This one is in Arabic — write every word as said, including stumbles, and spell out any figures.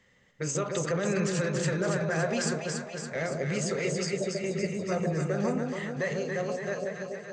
بالظبط. وكمان في في الليفل بقى بيسو. آه، بيسو ايه بيسو ايه بيسو بقى بالنسبه لهم ده ايه ده بص ده